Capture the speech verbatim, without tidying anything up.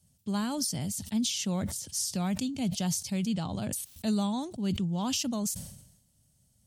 blouses and shorts starting at just thirty dollars, along with washables